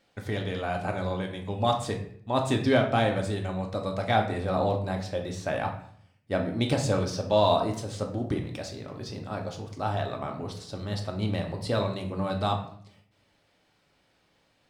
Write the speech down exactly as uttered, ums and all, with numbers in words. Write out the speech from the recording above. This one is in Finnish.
Fieldillä, että hänellä oli niin kuin matsi, matsityöpäivä siinä, mutta tota, käytiin siellä Old Nags Headissä ja, ja mikä se oli se bar, itse asiassa pubi, mikä siinä oli siinä aika suht lähellä, mä en muista sen mestan nimeä, mutta siellä on niin kuin noita